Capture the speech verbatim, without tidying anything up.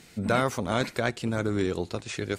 Daarvan uit kijk je naar de wereld. Dat is je